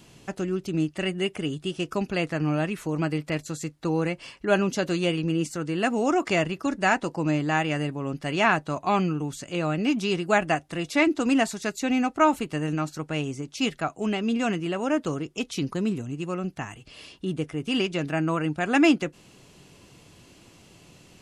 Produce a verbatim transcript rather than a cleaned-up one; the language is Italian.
Gli ultimi tre decreti che completano la riforma del terzo settore. Lo ha annunciato ieri il ministro del lavoro, che ha ricordato come l'area del volontariato, Onlus e O N G riguarda trecentomila associazioni no profit del nostro paese, circa un milione di lavoratori e cinque milioni di volontari. I decreti legge andranno ora in Parlamento.